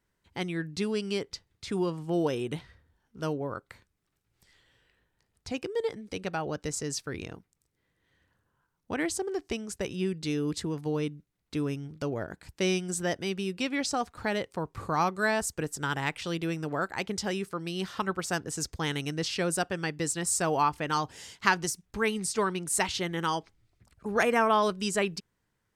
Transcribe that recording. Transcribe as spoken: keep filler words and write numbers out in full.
and you're doing it to avoid the work. Take a minute and think about what this is for you. What are some of the things that you do to avoid doing the work? Things that maybe you give yourself credit for progress, but it's not actually doing the work. I can tell you for me, one hundred percent this is planning, and this shows up in my business so often. I'll have this brainstorming session and I'll write out all of these ideas.